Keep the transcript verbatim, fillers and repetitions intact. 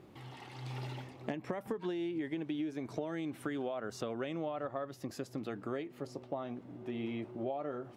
And preferably, you're going to be using chlorine-free water. So rainwater harvesting systems are great for supplying the water